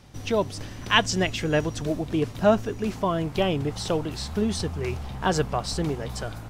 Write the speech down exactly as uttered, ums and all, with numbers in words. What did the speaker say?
jobs adds an extra level to what would be a perfectly fine game if sold exclusively as a bus simulator.